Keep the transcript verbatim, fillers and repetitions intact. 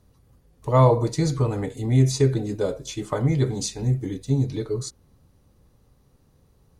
Право быть избранными имеют все кандидаты, чьи фамилии внесены в бюллетени для голосования.